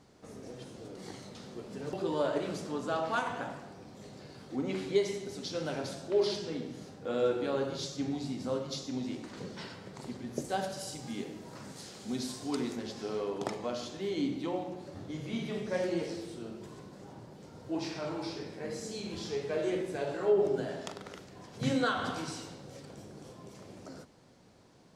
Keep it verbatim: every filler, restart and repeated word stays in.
Около римского зоопарка у них есть совершенно роскошный э, биологический музей, зоологический музей. И представьте себе, мы с Колей, значит, вошли, идем и видим коллекцию. Очень хорошая, красивейшая коллекция, огромная. И надпись